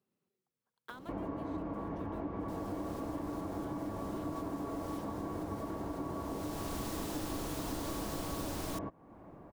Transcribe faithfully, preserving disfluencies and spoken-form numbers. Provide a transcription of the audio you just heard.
আমাদের দেশে পর্যটক